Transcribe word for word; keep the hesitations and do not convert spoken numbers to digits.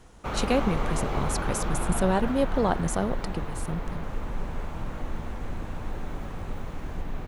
She gave me a present last Christmas, and so out of mere politeness I ought to give her something.